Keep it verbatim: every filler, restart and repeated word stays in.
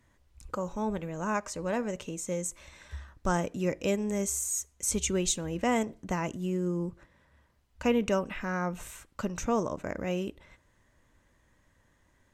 go home and relax or whatever the case is, but you're in this situational event that you kind of don't have control over, right?